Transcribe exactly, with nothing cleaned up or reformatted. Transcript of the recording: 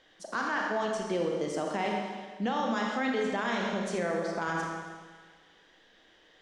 I'm not going to deal with this, okay? No, my friend is dying, Quintero responds.